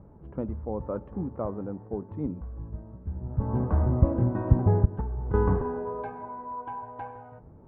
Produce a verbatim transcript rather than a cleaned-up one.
twenty-fourth, two thousand fourteen.